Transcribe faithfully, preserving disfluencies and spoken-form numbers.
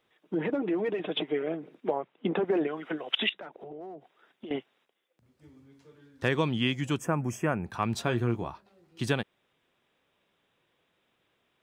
해당 내용에 대해서 지금 뭐 인터뷰할 내용이 별로 없으시다고. 예. 대검 예규조차 무시한 감찰 결과 기자는